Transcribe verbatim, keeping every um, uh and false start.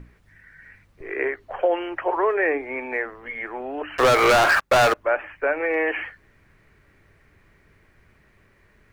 کنترل این ویروس و رهبر بستنش